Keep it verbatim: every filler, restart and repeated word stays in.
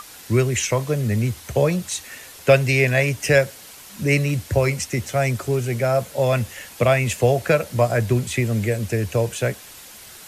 really struggling. They need points. Dundee United, they need points to try and close the gap on Brian's Falkirk, but I don't see them getting to the top six.